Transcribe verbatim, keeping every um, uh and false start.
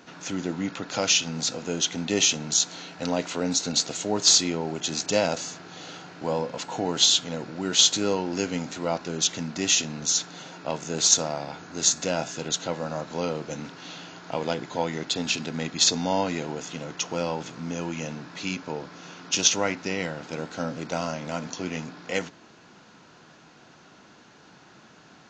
through the repercussions of those conditions. And like, for instance, the fourth seal, which is death, well, of course, you know, we're still living throughout those conditions of this uh, this death that is covering our globe. And I would like to call your attention to maybe Somalia with, you know, twelve million people just right there that are currently dying, not including every